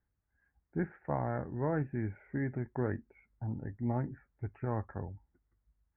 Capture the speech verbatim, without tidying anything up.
This fire rises through the grate and ignites the charcoal.